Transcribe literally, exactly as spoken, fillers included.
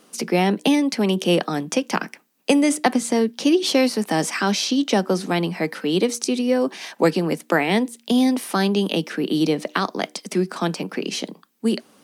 Instagram and twenty K on TikTok. In this episode, Katie shares with us how she juggles running her creative studio, working with brands, and finding a creative outlet through content creation. We